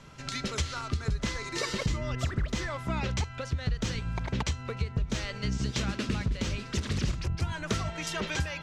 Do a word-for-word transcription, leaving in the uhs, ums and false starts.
Deep inside meditating. Let's meditate. Forget the madness and try to block the hate. Trying to focus up and make